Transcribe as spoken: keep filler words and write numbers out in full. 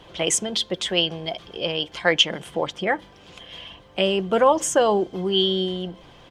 placement between a third year and fourth year. Uh, but also we